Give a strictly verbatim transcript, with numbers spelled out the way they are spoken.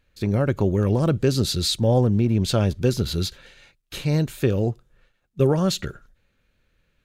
article where a lot of businesses, small and medium-sized businesses, can't fill the roster.